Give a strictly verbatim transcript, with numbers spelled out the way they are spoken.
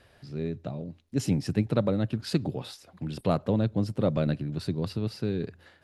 e tal. E assim, você tem que trabalhar naquilo que você gosta. Como diz Platão, né? Quando você trabalha naquilo que você gosta, você